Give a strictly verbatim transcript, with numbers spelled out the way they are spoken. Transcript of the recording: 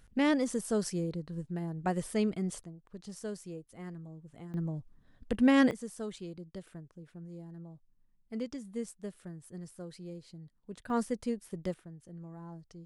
Man is associated with man by the same instinct which associates animal with animal, but man is associated differently from the animal, and it is this difference in association which constitutes the difference in morality.